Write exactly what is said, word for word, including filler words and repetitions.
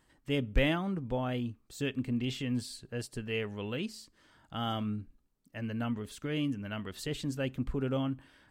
they're bound by certain conditions as to their release, um, and the number of screens and the number of sessions they can put it on.